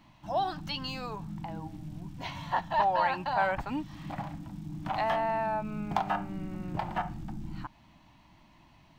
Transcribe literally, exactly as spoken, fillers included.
haunting you. Oh, boring person. Um,